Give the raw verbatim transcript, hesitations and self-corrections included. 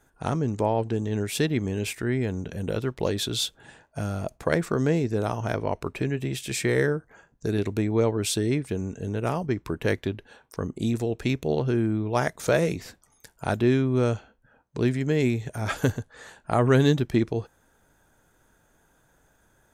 I'm involved in inner city ministry and, and other places. Uh, pray for me that I'll have opportunities to share, that it'll be well received, and, and that I'll be protected from evil people who lack faith. I do, uh, believe you me, I, I run into people